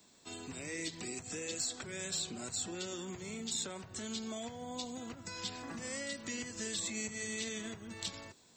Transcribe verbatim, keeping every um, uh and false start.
Maybe this Christmas will mean something more. Maybe this year